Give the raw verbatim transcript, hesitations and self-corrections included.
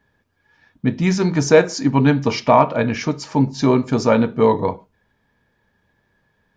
Mit diesem Gesetz übernimmt der Staat eine Schutzfunktion für seine Bürger.